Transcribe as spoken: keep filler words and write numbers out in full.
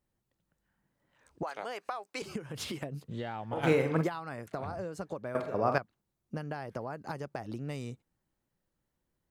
หวานเมื่อยเป้าปี้เหรอเทียนยาวมากโอเคมันยาวหน่อยแต่ว่าเออสะกดไปแต่ว่าแบบนั่นได้แต่ว่าอาจจะแปะลิงก์ใน